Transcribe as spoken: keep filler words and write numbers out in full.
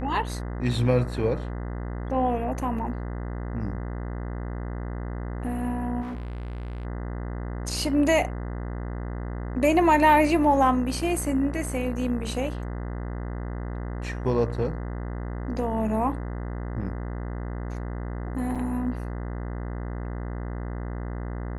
var. İzmariti var. Doğru, tamam. Hı. Ee, şimdi benim alerjim olan bir şey, senin de sevdiğin bir şey. Çikolata. Doğru. Hı. Ee,